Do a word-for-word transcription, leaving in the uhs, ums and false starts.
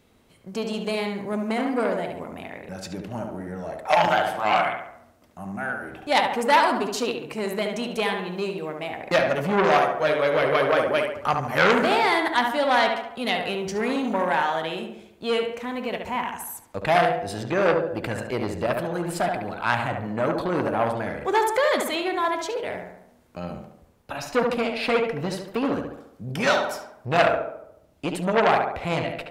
did you then remember that you were married? That's a good point where you're like, oh, that's right, I'm married. Yeah, because that would be cheating, because then deep down you knew you were married. Yeah, but if you were like, wait, wait, wait, wait, wait, wait, I'm married? Then I feel like, you know, in dream morality, you kind of get a pass. Okay, this is good, because it is definitely the second one. I had no clue that I was married. Well, that's good. See, you're not a cheater. Um, but I still can't shake this feeling. Guilt. No, it's more like panic.